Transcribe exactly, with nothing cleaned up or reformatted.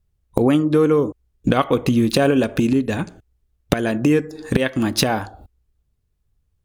owiny dolo dok otiyo calo lapilida pa ladit Riek Machar.